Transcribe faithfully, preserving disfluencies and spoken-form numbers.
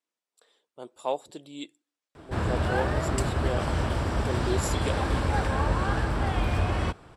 Man brauchte die Moderatoren nicht mehr, man löste sie ab.